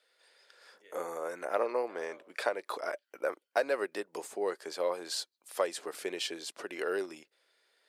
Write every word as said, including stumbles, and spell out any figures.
Uh, and I don't know, man. We kind of I, I never did before because all his fights were finishes pretty early.